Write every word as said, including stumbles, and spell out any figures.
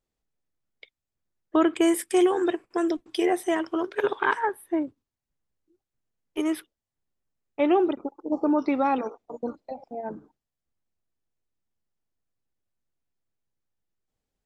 Porque es que el hombre cuando quiere hacer algo, el hombre lo hace. Tiene su- El hombre tiene que motivarlo cuando quiere hacer algo.